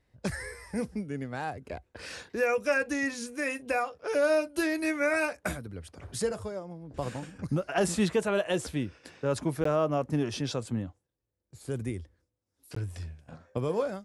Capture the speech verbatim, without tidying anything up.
اديني معاك يا غادي جديده اديني معاك دبل بشطر سير اخويا باردون اسفي كتعمل اسفي تكون فيها نهار اثنين وعشرين شهر ثمانية سرديل سرديل ابا بويا